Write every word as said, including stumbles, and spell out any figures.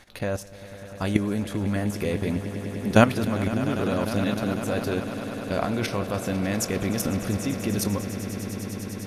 Cast, are you into Manscaping? Und da habe ich das mal gegoogelt oder auf seiner Internetseite äh, angeschaut, was denn Manscaping ist. Und im Prinzip geht es um